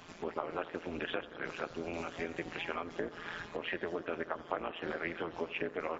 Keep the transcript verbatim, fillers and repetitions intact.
pues la verdad es que fue un desastre. O sea, tuvo un accidente impresionante, con siete vueltas de campana, se le rehizo el coche, pero